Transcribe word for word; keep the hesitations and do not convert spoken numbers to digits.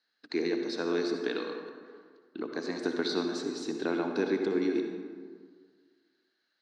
que haya pasado eso, pero lo que hacen estas personas es entrar a un territorio y